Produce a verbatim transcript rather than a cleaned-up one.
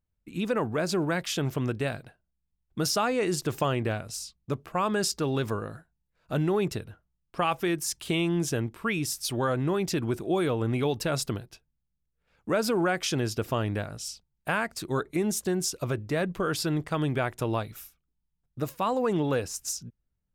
even a resurrection from the dead. Messiah is defined as the promised deliverer, anointed. Prophets, kings, and priests were anointed with oil in the Old Testament. Resurrection is defined as act or instance of a dead person coming back to life. The following lists